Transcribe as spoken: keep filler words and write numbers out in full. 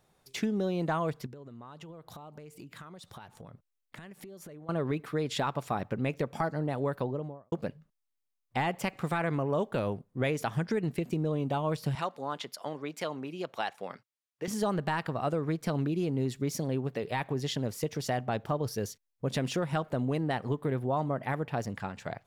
two million dollars to build a modular cloud-based e-commerce platform. Kind of feels they want to recreate Shopify, but make their partner network a little more open. Ad tech provider Moloco raised one hundred fifty million dollars to help launch its own retail media platform. This is on the back of other retail media news recently with the acquisition of CitrusAd by Publicis, which I'm sure helped them win that lucrative Walmart advertising contract.